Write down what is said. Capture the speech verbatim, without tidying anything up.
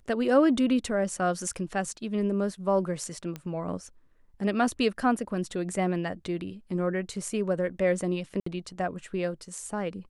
that we owe a duty to ourselves is confessed even in the most vulgar system of morals, and it must be of consequence to examine that duty in order to see whether it bears any affinity to that which we owe to society.